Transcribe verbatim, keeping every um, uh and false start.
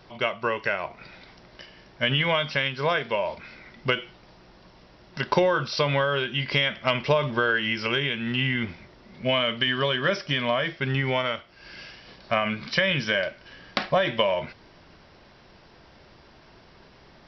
got broke out and you want to change the light bulb, but the cord's somewhere that you can't unplug very easily, and you want to be really risky in life and you want to um, change that light bulb.